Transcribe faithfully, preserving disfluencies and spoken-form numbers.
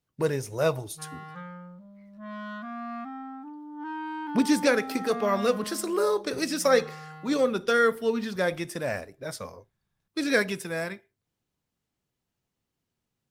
but it's levels to it. We just got to kick up our level just a little bit. It's just like we on the third floor. We just got to get to the attic. That's all. We just got to get to the attic.